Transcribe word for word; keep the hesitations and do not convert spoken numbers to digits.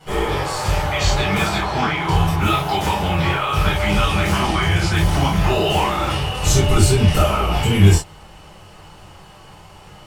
Este mes de julio, la Copa Mundial de Final de Clubes de Fútbol se presenta en el